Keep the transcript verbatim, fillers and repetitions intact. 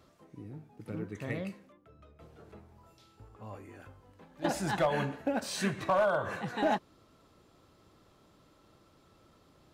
Yeah, the better okay. the cake. Oh yeah. This is going superb.